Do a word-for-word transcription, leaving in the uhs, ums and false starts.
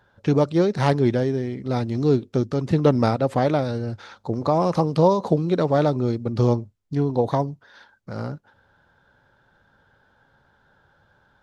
Trư Bát Giới thì hai người đây thì là những người từ tên thiên đình mà đâu phải là, cũng có thân thố khủng chứ đâu phải là người bình thường như Ngộ Không. Đó.